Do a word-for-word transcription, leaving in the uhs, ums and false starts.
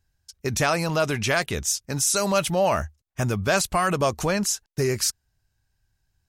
Italian leather jackets, and so much more. And the best part about Quince, they ex-